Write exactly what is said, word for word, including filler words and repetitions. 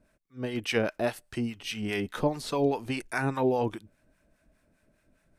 major F P G A console, the Analog